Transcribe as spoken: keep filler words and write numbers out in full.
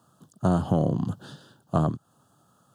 uh, home. Um,